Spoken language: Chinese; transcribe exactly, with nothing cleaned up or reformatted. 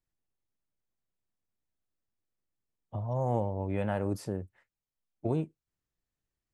哦，原来如此。我以